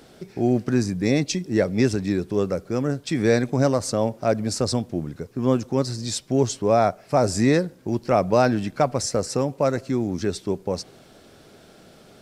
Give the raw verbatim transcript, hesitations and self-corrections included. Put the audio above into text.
o presidente e a mesa diretora da Câmara tiverem com relação à administração pública. O Tribunal de Contas disposto a fazer o trabalho de capacitação para que o gestor possa